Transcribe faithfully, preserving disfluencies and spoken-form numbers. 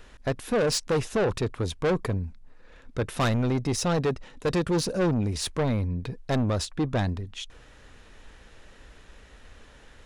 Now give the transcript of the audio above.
At first they thought it was broken, but finally decided that it was only sprained and must be bandaged.